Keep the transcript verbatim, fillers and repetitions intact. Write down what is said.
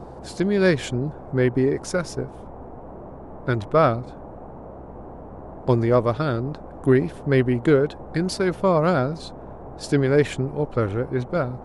Stimulation may be excessive and bad. On the other hand, grief may be good insofar as stimulation or pleasure is bad.